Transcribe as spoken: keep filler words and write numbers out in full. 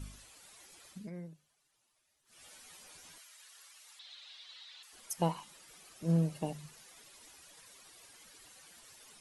إمم. صح. إمم فعلًا.